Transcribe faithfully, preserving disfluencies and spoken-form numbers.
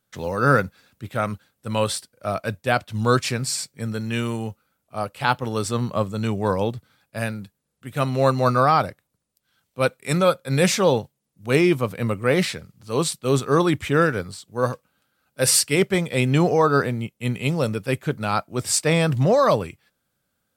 order and become the most uh, adept merchants in the new uh, capitalism of the new world and become more and more neurotic. But in the initial wave of immigration, those those early Puritans were escaping a new order in in England that they could not withstand morally.